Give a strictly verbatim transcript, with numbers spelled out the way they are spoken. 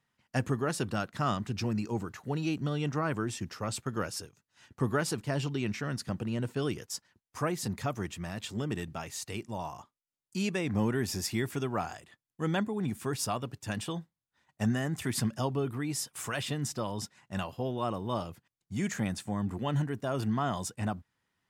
at Progressive dot com to join the over twenty-eight million drivers who trust Progressive. Progressive Casualty Insurance Company and Affiliates. Price and coverage match limited by state law. eBay Motors is here for the ride. Remember when you first saw the potential? And then through some elbow grease, fresh installs, and a whole lot of love, you transformed one hundred thousand miles and a